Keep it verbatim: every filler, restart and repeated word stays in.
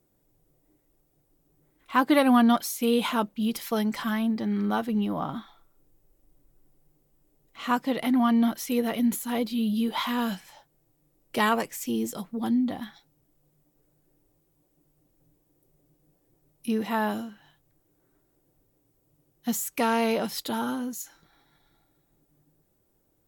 How could anyone not see how beautiful and kind and loving you are? How could anyone not see that inside you you have galaxies of wonder? You have a sky of stars.